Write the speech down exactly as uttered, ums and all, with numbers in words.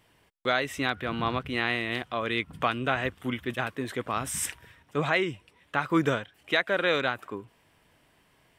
Guys यहाँ पे हम मामा के यहाँ आए हैं और एक बंदा है पुल पे जाते हैं उसके पास। तो भाई ताको इधर, क्या कर रहे हो रात को?